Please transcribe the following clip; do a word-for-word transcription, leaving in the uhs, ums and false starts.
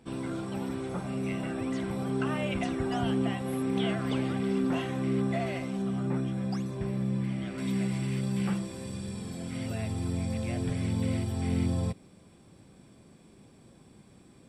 I am not that scary. Hey. Glad to be together.